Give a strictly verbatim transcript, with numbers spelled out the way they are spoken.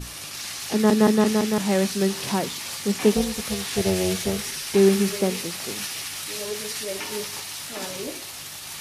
Another harassment charge was taken into consideration during his sentencing.